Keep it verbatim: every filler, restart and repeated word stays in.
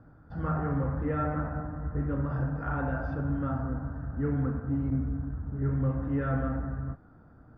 أسماء يوم القيامة، فإن الله تعالى سماه يوم الدين ويوم القيامة.